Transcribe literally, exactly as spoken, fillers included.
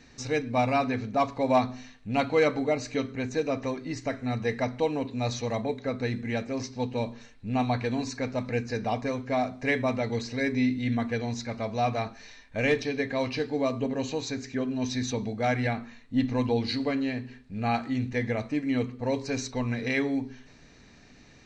Средба Радев Давкова, на која бугарскиот председател истакна дека тонот на соработката и пријателството на македонската председателка треба да го следи и македонската влада, рече дека очекува добрососедски односи со Бугарија и продолжување на интегративниот процес кон Е У,